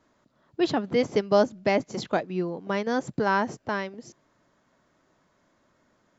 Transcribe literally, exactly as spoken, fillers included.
which of these symbols best describe you minus plus times